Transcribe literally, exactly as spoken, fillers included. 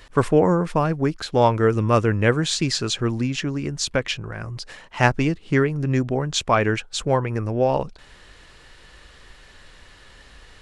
For four or five weeks longer, the mother never ceases her leisurely inspection rounds, happy at hearing the newborn spiders swarming in the wallet.